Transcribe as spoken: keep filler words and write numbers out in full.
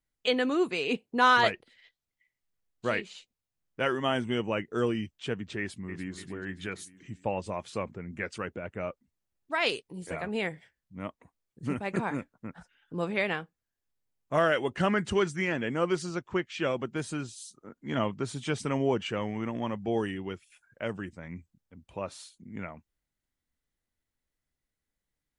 in a movie, not right. right. That reminds me of like early Chevy Chase movies, Chase where he just he falls off something and gets right back up. Right. He's yeah. like, I'm here. No. By car. I'm over here now. All right, we're coming towards the end. I know this is a quick show, but this is, you know, this is just an award show, and we don't want to bore you with everything. And plus, you know,